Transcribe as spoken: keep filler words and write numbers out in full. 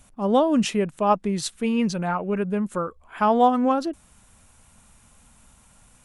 Alone, she had fought these fiends and outwitted them for how long was it?